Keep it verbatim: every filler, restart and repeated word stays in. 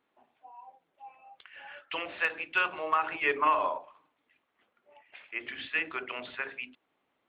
Ton serviteur, mon mari, est mort. Et tu sais que ton serviteur